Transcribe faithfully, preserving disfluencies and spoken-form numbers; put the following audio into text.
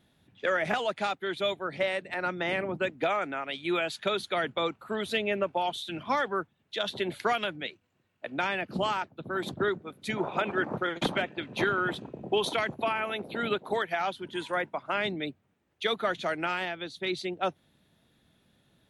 There are helicopters overhead and a man with a gun on a U S Coast Guard boat cruising in the Boston Harbor just in front of me. At nine o'clock, the first group of two hundred prospective jurors will start filing through the courthouse, which is right behind me. Dzhokhar Tsarnaev is facing a